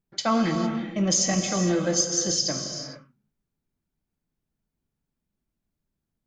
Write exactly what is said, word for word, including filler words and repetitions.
serotonin in the central nervous system.